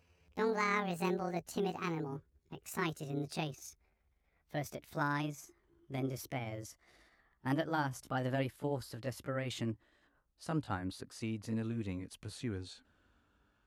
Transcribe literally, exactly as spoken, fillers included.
Danglars resembled a timid animal, excited in the chase. First it flies, then despairs, and at last, by the very force of desperation, sometimes succeeds in eluding its pursuers.